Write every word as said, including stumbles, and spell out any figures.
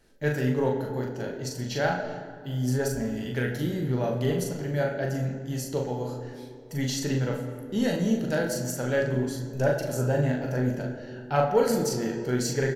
Это игрок какой-то из Твича, и известные игроки, We Love Games, например, один из топовых Twitch-стримеров, и они пытаются доставлять груз, да, типа задания от Авито. А пользователи, то есть игроки,